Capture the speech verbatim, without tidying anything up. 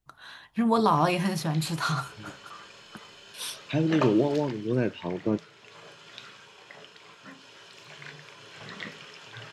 其实我姥姥也很喜欢吃糖。还有那种旺旺的牛奶糖，不知道